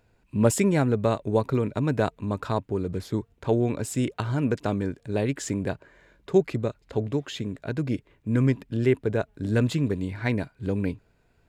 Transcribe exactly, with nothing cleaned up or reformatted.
ꯃꯁꯤꯡ ꯌꯥꯝꯂꯕ ꯋꯥꯈꯜꯂꯣꯟ ꯑꯃꯗ ꯃꯈꯥ ꯄꯣꯜꯂꯕꯁꯨ, ꯊꯧꯑꯣꯡ ꯑꯁꯤ ꯑꯍꯥꯟꯕ ꯇꯥꯃꯤꯜ ꯂꯥꯏꯔꯤꯛꯁꯤꯡꯗ ꯊꯣꯛꯈꯤꯕ ꯊꯧꯗꯣꯛꯁꯤꯡ ꯑꯗꯨꯒꯤ ꯅꯨꯃꯤꯠ ꯂꯦꯞꯄꯗ ꯂꯝꯖꯤꯡꯕꯅꯤ ꯍꯥꯏꯅ ꯂꯧꯅꯩ꯫